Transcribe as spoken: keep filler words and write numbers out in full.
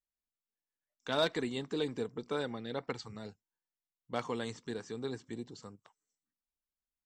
Cada creyente la interpreta de manera personal, bajo la inspiración del Espíritu Santo.